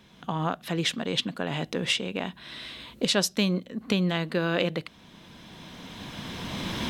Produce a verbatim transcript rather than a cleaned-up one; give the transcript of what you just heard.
a felismerésnek a lehetősége. És az tény, tényleg érdekes.